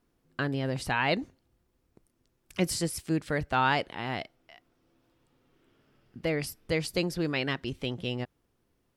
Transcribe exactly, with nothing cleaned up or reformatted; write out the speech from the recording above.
on the other side. It's just food for thought. Uh, there's there's things we might not be thinking